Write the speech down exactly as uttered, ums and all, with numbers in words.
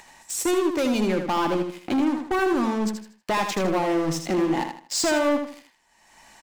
Same thing in your body, and your hormones, that's your wireless internet. So